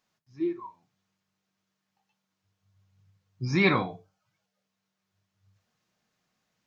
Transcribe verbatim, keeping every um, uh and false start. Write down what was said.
zero, zero,